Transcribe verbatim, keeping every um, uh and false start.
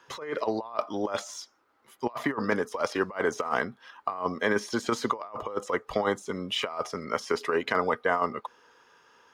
played a lot less, a lot fewer minutes last year by design. Um, and his statistical outputs like points and shots and assist rate kind of went down